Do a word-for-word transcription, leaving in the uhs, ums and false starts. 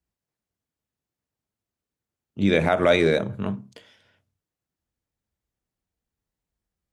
Y dejarlo ahí, digamos, ¿no?